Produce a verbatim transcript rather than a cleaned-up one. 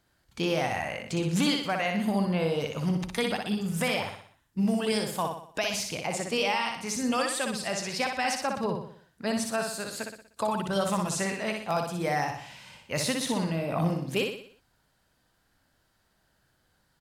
Det er, det er vildt, hvordan hun, øh, hun griber enhver mulighed for at baske. Altså, det er, det er sådan nulsums. Altså, hvis jeg basker på venstre, så, så går det bedre for mig selv, ikke? Og de er... Jeg synes, hun, øh, hun vil